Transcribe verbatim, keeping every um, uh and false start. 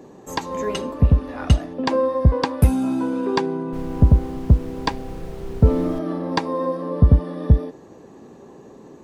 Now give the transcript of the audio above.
Dream Queen palette.